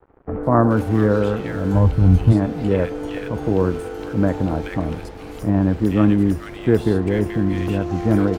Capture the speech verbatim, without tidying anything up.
Farmers here, uh, most of them can't yet afford the mechanized pump. And if you're going to use drip irrigation, you have to generate